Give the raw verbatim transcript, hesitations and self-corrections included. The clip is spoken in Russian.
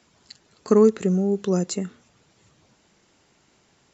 крой прямого платья